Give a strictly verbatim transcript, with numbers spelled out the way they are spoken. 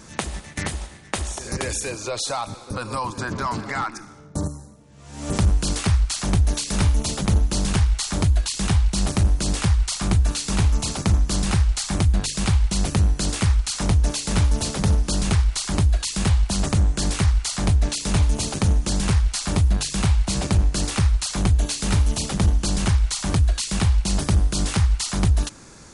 This is a shot for those that don't got it.